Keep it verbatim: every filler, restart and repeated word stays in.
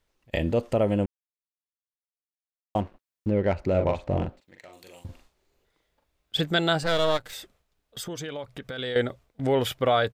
En ole tarvinnut nykähtelee vastaan, että mikä on tilanne. Sitten mennään seuraavaksi susilokkipeliin Wolfsbright